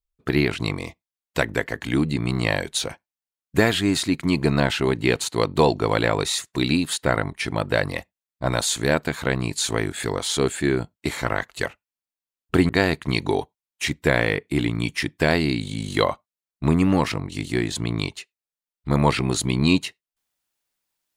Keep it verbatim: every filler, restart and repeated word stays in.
прежними, тогда как люди меняются. Даже если книга нашего детства долго валялась в пыли в старом чемодане, она свято хранит свою философию и характер. Принимая книгу, читая или не читая ее, мы не можем ее изменить. Мы можем изменить